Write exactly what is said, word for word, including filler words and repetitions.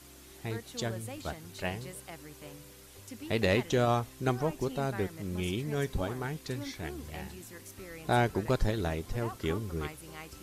hai chân và trán. Hãy để cho năm vóc của ta được nghỉ ngơi thoải mái trên sàn nhà. Ta cũng có thể lạy theo kiểu người